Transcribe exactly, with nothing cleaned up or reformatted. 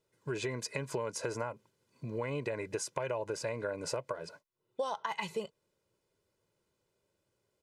regime's influence has not waned any despite all this anger and this uprising. Well, I, I think